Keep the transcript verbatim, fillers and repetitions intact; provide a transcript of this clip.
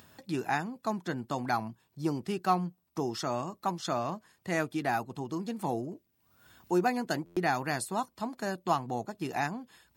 Dự án công trình tồn động, dừng thi công, trụ sở, công sở theo chỉ đạo của Thủ tướng Chính phủ. Ủy ban nhân dân tỉnh chỉ đạo rà soát thống kê toàn bộ các dự án